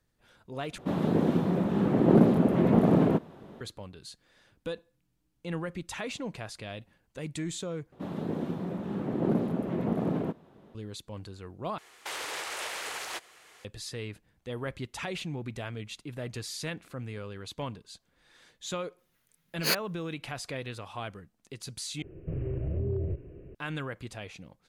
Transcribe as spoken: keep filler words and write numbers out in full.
Late responders. But in a reputational cascade, they do so early responders are right. They perceive their reputation will be damaged if they dissent from the early responders. So an availability cascade is a hybrid. It's subsumed and the reputational.